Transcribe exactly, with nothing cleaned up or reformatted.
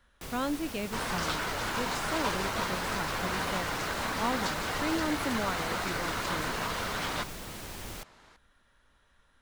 Phronsie gave a sigh, which settled into a big cup, but he said, "All right, bring on some water if you want to."